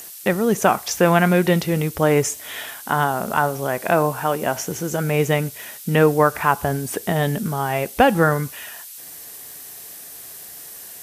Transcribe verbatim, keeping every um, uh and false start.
it really sucked. So when I moved into a new place, uh, I was like, oh, hell yes, this is amazing. No work happens in my bedroom.